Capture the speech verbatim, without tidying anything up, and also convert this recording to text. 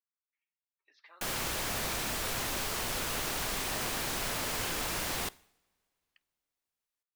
Es kann...